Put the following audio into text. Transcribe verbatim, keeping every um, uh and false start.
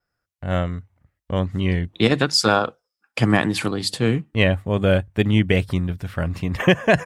Um, well, new. Yeah, that's uh, come out in this release too. Yeah, well, the, the new back end of the front end.